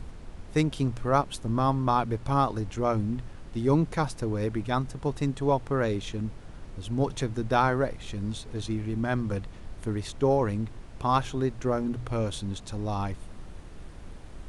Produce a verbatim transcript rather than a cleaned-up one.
Thinking perhaps the man might be partly drowned, the young castaway began to put into operation as much of the directions as he remembered for restoring partially drowned persons to life.